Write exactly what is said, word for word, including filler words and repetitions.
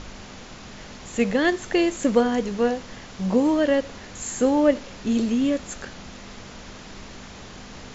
Цыганская свадьба, город, соль, Илецк.